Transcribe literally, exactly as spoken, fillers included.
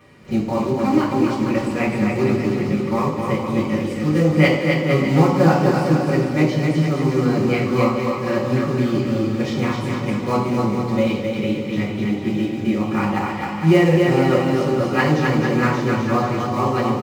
Informace studente možda su već nećemo njihovi vršnjaci godinu, dve, tri, četiri ili bilo kada. Jer su ograničeni način života i školovanja